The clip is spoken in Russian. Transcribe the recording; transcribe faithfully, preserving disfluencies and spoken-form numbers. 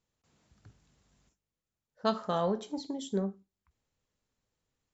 хаха очень смешно